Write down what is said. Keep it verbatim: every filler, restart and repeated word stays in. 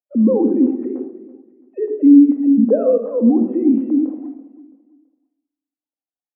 Moudřejší. Ty jsi daleko moudřejší.